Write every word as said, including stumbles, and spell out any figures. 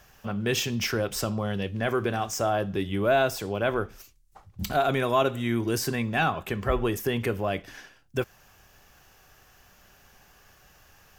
on a mission trip somewhere and they've never been outside the U S or whatever. Uh, I mean, a lot of you listening now can probably think of like the